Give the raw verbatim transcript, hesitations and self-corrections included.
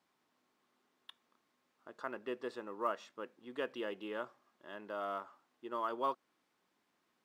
I kind of did this in a rush, but you get the idea. And uh, you know, I welcome